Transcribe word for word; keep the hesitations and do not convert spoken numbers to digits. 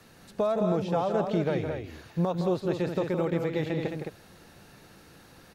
पर मुशावरत की गई। मखसूस नशिस्तों के नोटिफिकेशन के